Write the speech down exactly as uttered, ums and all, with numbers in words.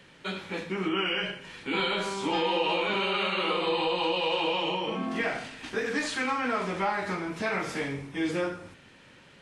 Yeah, this phenomenon of the baritone and tenor thing is that